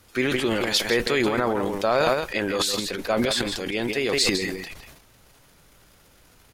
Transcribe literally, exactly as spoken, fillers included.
espíritu de respeto y buena voluntad en los intercambios entre Oriente y Occidente.